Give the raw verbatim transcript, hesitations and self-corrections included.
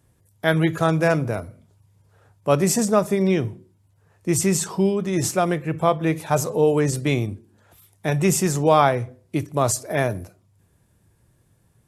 and we condemn them. But this is nothing new. This is who the Islamic Republic has always been, and this is why it must end.